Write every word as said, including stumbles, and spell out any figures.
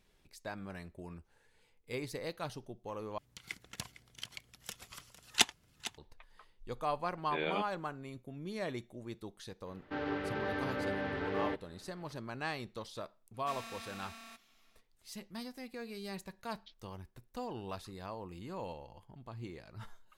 Miksi tämmönen, kun ei se eka sukupolvi, joka on varmaan Joo. maailman niin kuin mielikuvitukseton semmoinen kahdeksankymmentäluvun auto, niin semmoisen mä näin tuossa valkoisena. Se, mä jotenkin oikein jäin sitä kattoon, että tollasia oli, joo, onpa hieno.